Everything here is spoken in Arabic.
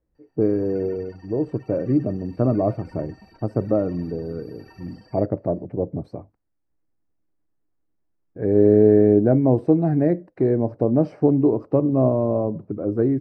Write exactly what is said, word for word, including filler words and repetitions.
في الأقصر تقريبا من ثمانية ل عشر ساعات، حسب بقى ال- الحركة بتاع القطارات نفسها. آه، لما وصلنا هناك آه، ما اخترناش فندق، اخترنا بتبقى زي